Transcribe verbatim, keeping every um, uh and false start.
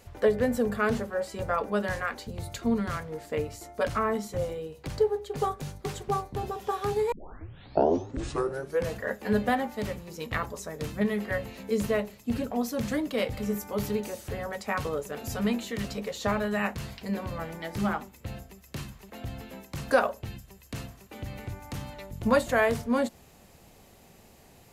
There's been some controversy about whether or not to use toner on your face, but I say, do what you want, what you want with my body. Apple cider vinegar. And the benefit of using apple cider vinegar is that you can also drink it because it's supposed to be good for your metabolism. So make sure to take a shot of that in the morning as well. Go. Moisturize, moisturize.